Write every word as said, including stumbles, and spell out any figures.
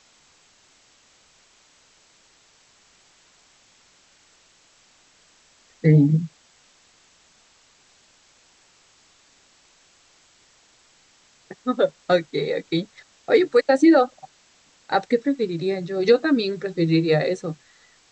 Sí, ok, ok. Oye, pues ha sido, ¿a qué preferiría yo? Yo también preferiría eso.